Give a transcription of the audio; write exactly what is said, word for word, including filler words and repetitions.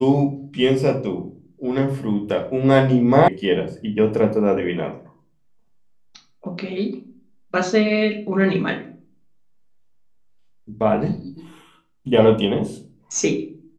Tú piensa tú, una fruta, un animal que quieras, y yo trato de adivinarlo. Ok, va a ser un animal. ¿Vale? ¿Ya lo tienes? Sí.